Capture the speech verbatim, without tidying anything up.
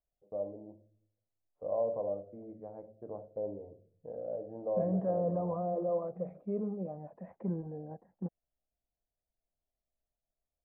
اسمع مني. فاه طبعا في في حاجات كتير وحشاني يعني. آه، عايزين نقعد فأنت مثلا. لو ه- لو هتحكي ل- يعني هتحكي ل- هتحكي